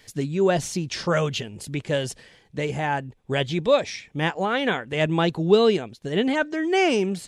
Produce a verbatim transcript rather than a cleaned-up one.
the U S C Trojans, because they had Reggie Bush, Matt Leinart, they had Mike Williams. They didn't have their names,